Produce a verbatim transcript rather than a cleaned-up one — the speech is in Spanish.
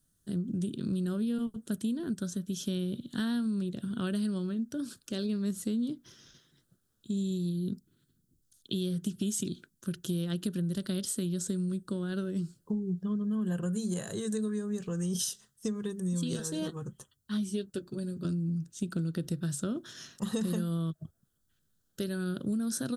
Mi novio patina, entonces dije, ah, mira, ahora es el momento que alguien me enseñe. Y, y es difícil, porque hay que aprender a caerse y yo soy muy cobarde. Uy, no, no, no, la rodilla. Yo tengo miedo a mi rodilla. Siempre he tenido Sí, o miedo de esa sea, parte. ay, cierto, bueno, con, sí, con lo que te pasó, pero, pero uno usa